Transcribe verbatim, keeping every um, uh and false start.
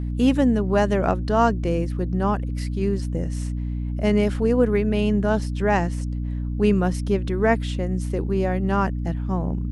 Even the weather of dog days would not excuse this, and if we would remain thus dressed, we must give directions that we are not at home.